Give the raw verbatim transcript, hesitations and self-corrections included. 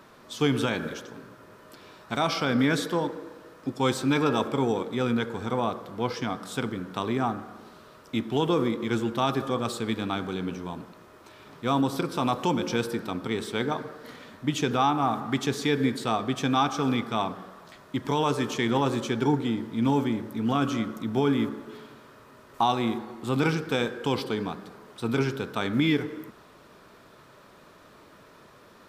svojim zajedništvom. Raša je mjesto u kojoj se ne gleda prvo je li neko Hrvat, Bošnjak, Srbin, Talijan i plodovi i rezultati toga se vide najbolje među vama. Ja vam od srca na tome čestitam prije svega. Biće dana, biće sjednica, biće načelnika i prolazit će i dolazit će drugi i novi i mlađi i bolji, ali zadržite to što imate. Zadržite taj mir,